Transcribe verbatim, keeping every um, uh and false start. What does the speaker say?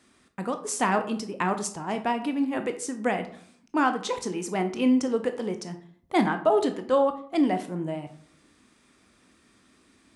I got the sow into the outer sty by giving her bits of bread, while the Chatterleys went in to look at the litter. Then I bolted the door and left them there.